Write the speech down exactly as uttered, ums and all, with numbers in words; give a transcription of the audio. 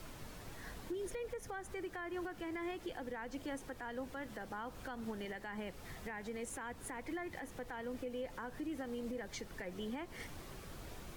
Queensland के स्वास्थ्य अधिकारियों का कहना है कि अब राज्य के अस्पतालों पर दबाव कम होने लगा है। राज्य ने सात सैटेलाइट अस्पतालों के लिए आखिरी जमीन भी रक्षित कर ली है।